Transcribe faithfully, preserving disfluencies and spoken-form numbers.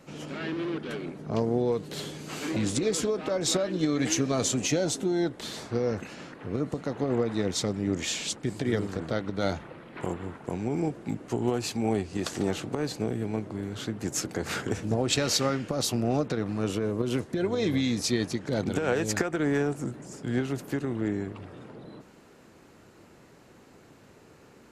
Вот. И здесь вот Александр Юрьевич у нас участвует. Вы по какой воде, Александр Юрьевич, с Петренко тогда? По-моему, по восьмой, если не ошибаюсь, но я могу ошибиться. Как бы. Ну, сейчас с вами посмотрим. Мы же, вы же впервые видите эти кадры. Да, эти кадры я вижу впервые.